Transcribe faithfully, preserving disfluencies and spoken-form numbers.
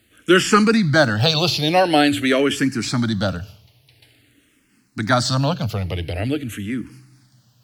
There's somebody better. Hey, listen, in our minds, we always think there's somebody better. But God says, I'm not looking for anybody better. I'm looking for you.